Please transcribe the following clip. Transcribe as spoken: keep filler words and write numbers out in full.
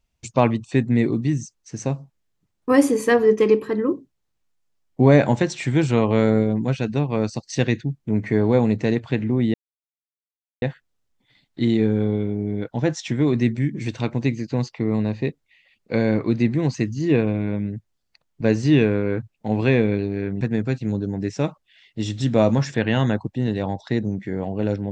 Je parle vite fait de mes hobbies, c'est ça? Ouais, c'est ça, vous êtes allé près de l'eau? Ouais, en fait, si tu veux, genre, euh, moi j'adore euh, sortir et tout. Donc, euh, ouais, on était allé près de l'eau hier. Et euh, en fait, si tu veux, au début, je vais te raconter exactement ce qu'on a fait. Euh, au début, on s'est dit, euh, vas-y, euh, en vrai, euh, en fait, mes potes, ils m'ont demandé ça. Et j'ai dit, bah, moi, je fais rien, ma copine, elle est rentrée, donc euh, en vrai, là, je m'en